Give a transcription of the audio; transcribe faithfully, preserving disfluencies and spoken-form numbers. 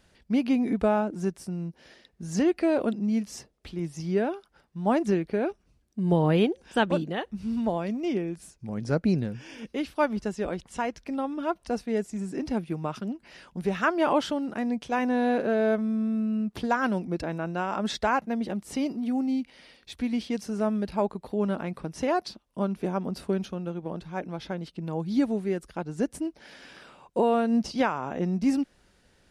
Mir gegenüber sitzen Silke und Nils Pläsier. Moin Silke. Moin Sabine. Und moin Nils. Moin Sabine. Ich freue mich, dass ihr euch Zeit genommen habt, dass wir jetzt dieses Interview machen. Und wir haben ja auch schon eine kleine ähm, Planung miteinander am Start, nämlich am zehnten Juni spiele ich hier zusammen mit Hauke Krone ein Konzert. Und wir haben uns vorhin schon darüber unterhalten, wahrscheinlich genau hier, wo wir jetzt gerade sitzen. Und ja, in diesem